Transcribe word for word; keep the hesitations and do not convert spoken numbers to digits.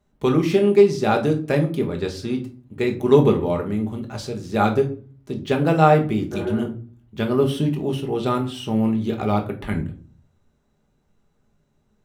Pollution گٔے زیادٕ تَمہِ کہِ وجہ سۭتۍ گٔے گلوبل وارمنگ ہُنٛد اثر زیادٕ تہٕ جنگل آیہِ بیٚیہِ ژٔٹنہٕ جنگلو سۭتۍ اوس روزان سون یہِ علاقہٕ ٹھنڈٕ۔